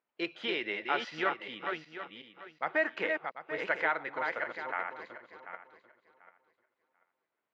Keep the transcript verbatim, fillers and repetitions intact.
e chiede al signor Kino: ma perché questa carne costa così tanto?